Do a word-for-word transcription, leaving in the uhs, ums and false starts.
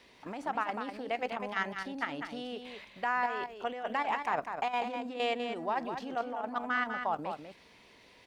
ไม่สบายนี่คือได้ไปทำงานที่ไหนที่ได้เขาเรียกว่าได้อากาศแบบแอร์เย็นๆหรือว่าอยู่ที่ร้อนๆมากๆมาก่อนไหม